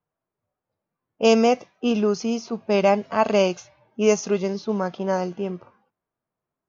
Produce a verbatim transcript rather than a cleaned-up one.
Emmett y Lucy superan a Rex y destruyen su máquina del tiempo.